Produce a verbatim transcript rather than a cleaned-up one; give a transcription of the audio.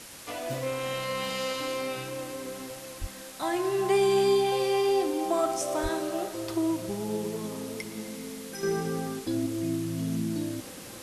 Anh đi một sáng thu buồn,